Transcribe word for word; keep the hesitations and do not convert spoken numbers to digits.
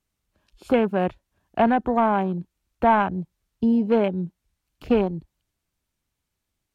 Llyfr, yn y blaen, dan, i ddim, cyn.